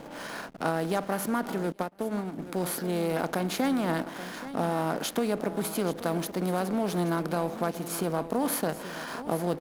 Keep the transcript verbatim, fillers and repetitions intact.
я просматриваю потом после окончания, что я пропустила, потому что невозможно иногда ухватить все вопросы. Вот.